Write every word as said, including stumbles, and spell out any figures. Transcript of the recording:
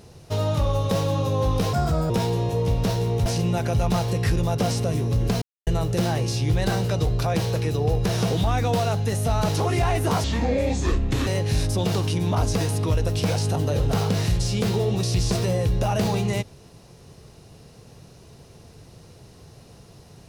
街中黙って車出したよ。なんてないし夢なんかどっか行ったけど、お前が笑ってさ、とりあえず走ろうぜってそん時マジで救われた気がしたんだよな。信号無視して誰もいねえ